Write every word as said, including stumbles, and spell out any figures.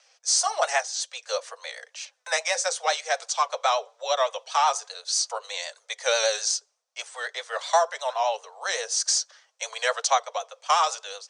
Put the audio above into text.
Someone has to speak up for marriage. And I guess that's why you have to talk about what are the positives for men, because if we're if we're harping on all of the risks and we never talk about the positives,